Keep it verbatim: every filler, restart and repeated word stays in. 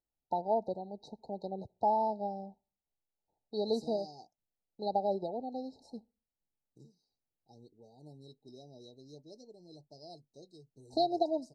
pagó, pero a muchos como que no les paga. Y yo le dije, o sea, ¿me la pagáis de buena? Le dije, sí. A mí, bueno, a mí el culiado me había pedido plata, pero me las pagaba al toque. Pero sí, a mí también.